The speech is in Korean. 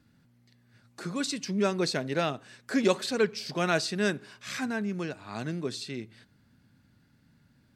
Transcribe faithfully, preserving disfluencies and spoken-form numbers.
그것이 중요한 것이 아니라 그 역사를 주관하시는 하나님을 아는 것이